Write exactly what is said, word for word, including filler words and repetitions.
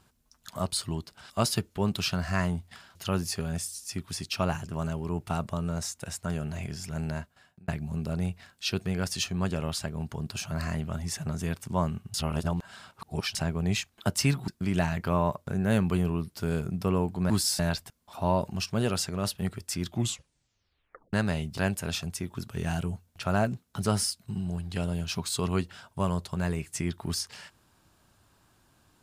Abszolút. Azt, hogy pontosan hány tradicionális cirkuszi család van Európában, ezt, ezt nagyon nehéz lenne megmondani. Sőt, még azt is, hogy Magyarországon pontosan hány van, hiszen azért van Magyarországon is. A cirkusz világa egy nagyon bonyolult dolog, mert ha most Magyarországon azt mondjuk, hogy cirkusz, nem egy rendszeresen cirkuszba járó család, az azt mondja nagyon sokszor, hogy van otthon elég cirkusz.